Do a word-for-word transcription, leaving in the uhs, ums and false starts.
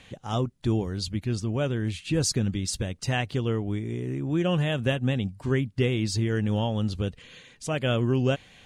outdoors because the weather is just going to be spectacular. We we don't have that many great days here in New Orleans, but it's like a roulette.